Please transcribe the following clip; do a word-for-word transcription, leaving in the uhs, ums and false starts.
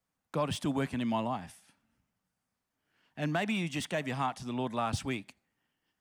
God is still working in my life. And maybe you just gave your heart to the Lord last week